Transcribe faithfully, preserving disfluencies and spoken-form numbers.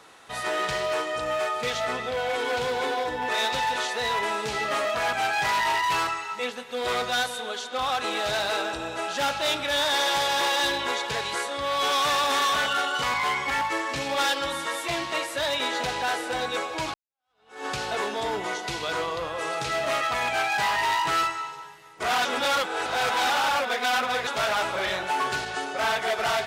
Desde que mudou, ele cresceu. Desde toda a sua história já tem grandes tradições. No ano sessenta e seis, na Taça de Portugal, arrumou os tubarões. Braga, não, Braga, Braga, para a frente. Braga, Braga,